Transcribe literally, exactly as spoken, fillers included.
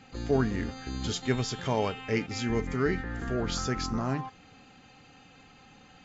for you. Just give us a call at eight zero three, four six nine,